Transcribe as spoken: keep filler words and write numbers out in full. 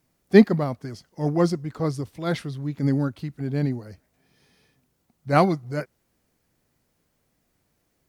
Think about this. Or was it because the flesh was weak and they weren't keeping it anyway? That was that.